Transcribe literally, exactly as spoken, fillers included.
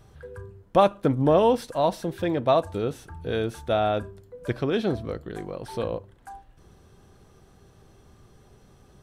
But the most awesome thing about this is that the collisions work really well. So